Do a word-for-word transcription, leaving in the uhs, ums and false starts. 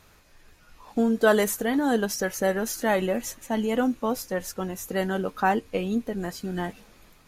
Junto al estreno de los terceros tráilers salieron pósters con estreno local e internacional.